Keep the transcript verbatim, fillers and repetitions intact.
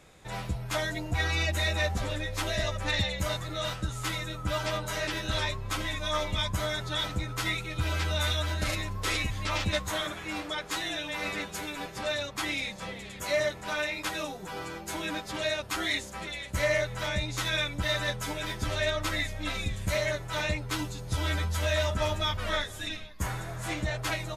Burning guy that that twenty twelve pack. Fucking up the city, blowing money like the nigga on my girl trying to get a ticket. Little hundred hit bitch. I'm just trying to feed my children with this twenty twelve bitch. Everything new, twenty twelve crispy. Everything shining, that that twenty twelve wrist piece. Everything Gucci, twenty twelve on my front seat. See that paint